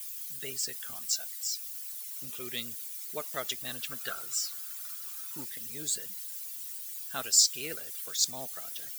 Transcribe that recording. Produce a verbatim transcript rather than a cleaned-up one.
basic concepts, including what project management does, who can use it, how to scale it for small projects,